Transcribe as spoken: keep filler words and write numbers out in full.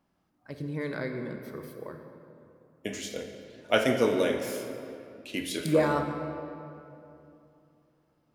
I can hear an argument for four. Interesting. I think the length keeps it from Yeah.